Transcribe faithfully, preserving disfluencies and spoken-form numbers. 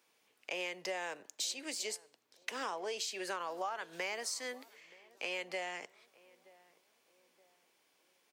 And um, she was just, golly, she was on a lot of medicine. And uh,